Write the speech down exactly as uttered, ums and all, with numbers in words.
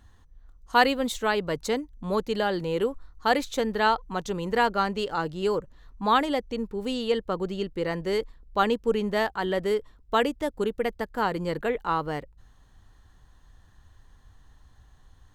ஹரிவன்ஷ் ராய் பச்சன், மோதிலால் நேரு, ஹரிஷ் சந்திரா மற்றும் இந்திரா காந்தி ஆகியோர் மாநிலத்தின் புவியியல் பகுதியில் பிறந்து பணிபுரிந்த அல்லது படித்த குறிப்பிடத்தக்க அறிஞர்கள் ஆவர்.